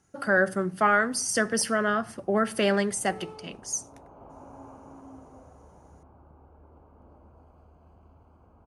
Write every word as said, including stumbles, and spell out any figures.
Occur from farms, surface runoff, or failing septic tanks.